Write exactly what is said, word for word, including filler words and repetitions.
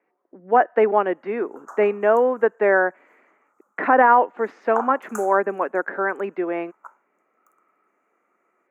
what they want to do. They know that they're cut out for so much more than what they're currently doing.